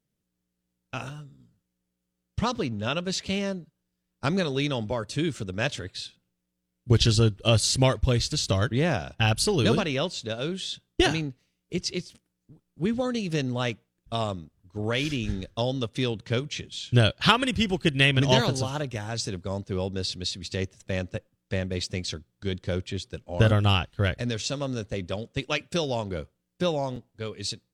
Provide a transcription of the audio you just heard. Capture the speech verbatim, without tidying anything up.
Um, probably none of us can. I'm going to lean on Bartoo for the metrics. Which is a, a smart place to start. Yeah. Absolutely. Nobody else knows. Yeah. I mean, it's it's we weren't even like um, grading on the field coaches. No. How many people could name an I mean, offensive? There are a lot of guys that have gone through Ole Miss and Mississippi State that the fan, th- fan base thinks are good coaches that aren't. That are not, correct. And there's some of them that they don't think. Like Phil Longo. Phil Longo isn't